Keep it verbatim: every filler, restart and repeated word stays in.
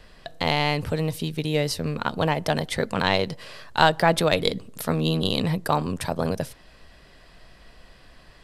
and put in a few videos from when I had done a trip when I had uh, graduated from uni and had gone travelling with a